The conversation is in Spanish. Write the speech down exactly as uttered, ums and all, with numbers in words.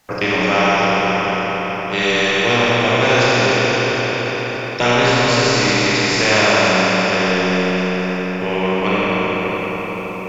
Comparto. Eh, bueno, la verdad es que tal vez no sé si, si sea eh, por, bueno,